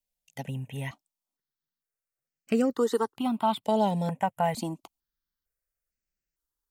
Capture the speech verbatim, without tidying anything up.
He joutuisivat pian taas palaamaan takaisin.